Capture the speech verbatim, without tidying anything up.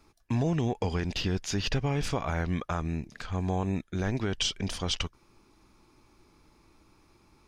Mono orientiert sich dabei vor allem am Common Language Infrastructure.